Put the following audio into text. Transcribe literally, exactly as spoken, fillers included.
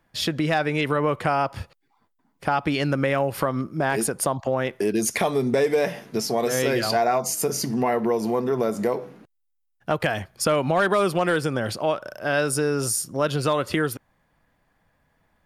should be having a RoboCop copy in the mail from Max it, at some point. It is coming, baby. Just want to say shout outs to Super Mario Bros. Wonder. Let's go. Okay, so Mario Brothers Wonder is in there, as is Legend of Zelda Tears.